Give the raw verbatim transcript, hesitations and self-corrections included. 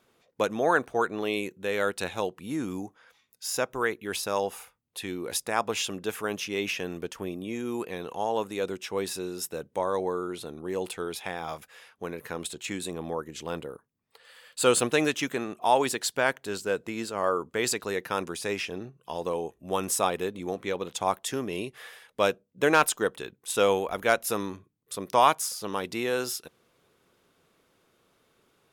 But more importantly, they are to help you separate yourself, to establish some differentiation between you and all of the other choices that borrowers and realtors have when it comes to choosing a mortgage lender. So something that you can always expect is that these are basically a conversation, although one-sided. You won't be able to talk to me, but they're not scripted. So I've got some some thoughts, some ideas.